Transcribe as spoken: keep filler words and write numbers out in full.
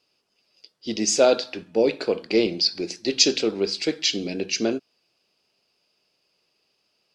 He decided to boycott games with digital restriction management